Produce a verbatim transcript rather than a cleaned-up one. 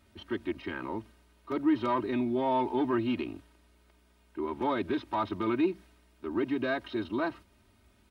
restricted channel could result in wall overheating. To avoid this possibility, the Rigidex is left